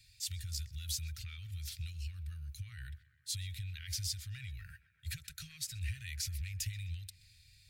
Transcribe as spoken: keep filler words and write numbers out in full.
It's because it lives in the cloud with no hardware required, so you can access it from anywhere. You cut the cost and headaches of maintaining multiple